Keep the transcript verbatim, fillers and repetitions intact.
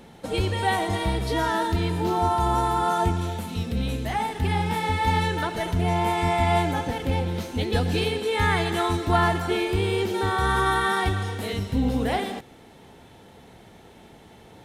Chi bene già mi vuoi, dimmi perché, ma perché, ma perché negli occhi miei non guardi mai, eppure